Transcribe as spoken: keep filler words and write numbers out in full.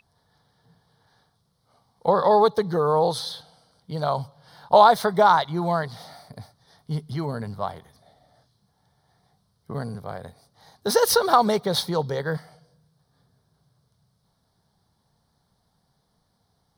Or, or with the girls, you know, oh, I forgot, you weren't, you, you weren't invited. You weren't invited. Does that somehow make us feel bigger?